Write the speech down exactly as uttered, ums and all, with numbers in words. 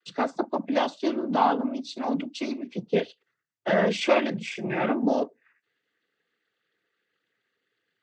Aslında popülasyonun dağılımı için oldukça iyi bir fikir. Ee, şöyle düşünüyorum, bu